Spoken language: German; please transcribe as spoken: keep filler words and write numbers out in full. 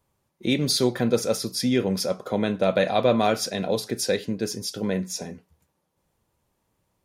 Ebenso kann das Assoziierungsabkommen dabei abermals ein ausgezeichnetes Instrument sein.